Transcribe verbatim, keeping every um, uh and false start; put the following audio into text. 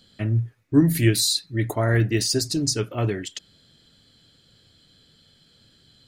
and Rumphius required the assistance of others.